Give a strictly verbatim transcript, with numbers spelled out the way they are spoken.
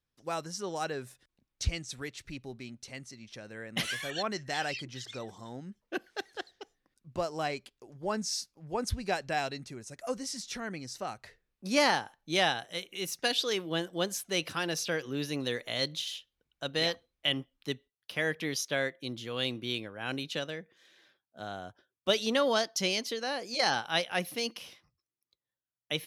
wow, this is a lot of tense rich people being tense at each other. And like, if I wanted that, I could just go home. But like once once we got dialed into it, it's like, oh, this is charming as fuck. Yeah, yeah. Especially when once they kind of start losing their edge a bit yeah. and the characters start enjoying being around each other. Uh, but you know what? To answer that, yeah, I, I think I